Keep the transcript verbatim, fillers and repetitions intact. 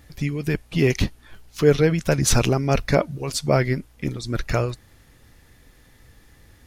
El objetivo de Piëch fue revitalizar la marca Volkswagen en los mercados.